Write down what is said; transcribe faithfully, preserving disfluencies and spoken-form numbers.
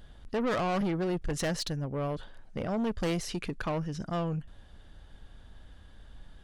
They were all he really possessed in the world, the only place he could call his own.